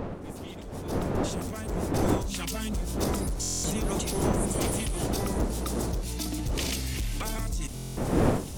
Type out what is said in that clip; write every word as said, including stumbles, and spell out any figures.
Champagne, champagne, zero, zero. Party,